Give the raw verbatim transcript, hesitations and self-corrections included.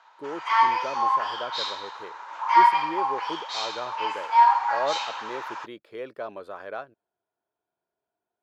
coach ان کا مشاہدہ کر رہے تھے، اس لیے وہ خود آگاہ ہو گئے اور اپنے فطری کھیل کا مظاہرہ